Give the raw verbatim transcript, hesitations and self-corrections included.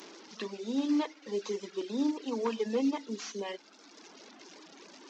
Ddulin deg tedblin iwulmen n snat.